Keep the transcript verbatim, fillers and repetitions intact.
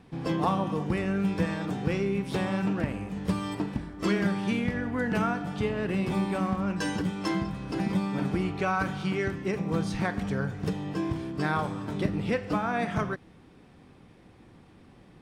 All the wind and waves and rain, we're here, we're not getting gone. When we got here, it was Hector. Now getting hit by hurricane.